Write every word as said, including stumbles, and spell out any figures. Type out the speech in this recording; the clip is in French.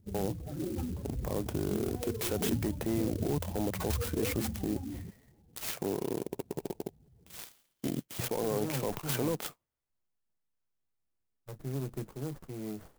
On, on parle de, de ChatGPT ou autre, moi je pense que c'est des choses qui, qui, sont, qui, qui, sont, qui sont impressionnantes. Toujours été présent,